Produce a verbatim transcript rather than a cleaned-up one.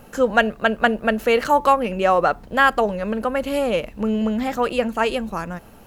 คือมันมันมันมันเฟซเข้ากล้องอย่างเดียวแบบหน้าตรงเงี้ยมันก็ไม่เท่มึงมึงให้เขาเอียงซ้ายเอียงขวาหน่อย